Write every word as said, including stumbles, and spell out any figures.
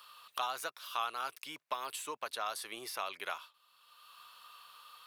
قازق خانات کی پانچ سو پچاسویں سالگرہ۔